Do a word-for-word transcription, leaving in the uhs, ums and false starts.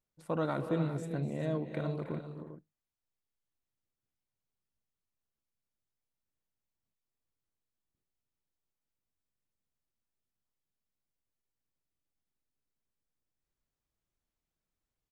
اتفرج على الفيلم مستنياه والكلام ده كله.